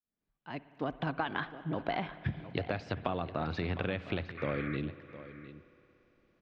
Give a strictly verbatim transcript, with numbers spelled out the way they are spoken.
Ai, tuo takana, nopea. Ja tässä palataan siihen reflektoinnin